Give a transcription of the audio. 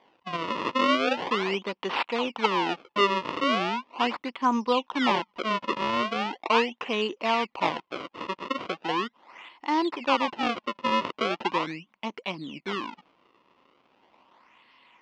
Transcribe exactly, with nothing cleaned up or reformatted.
You see that the straight wave in C has become broken up into all the O K L parts successively, and that it has become straight again at N B.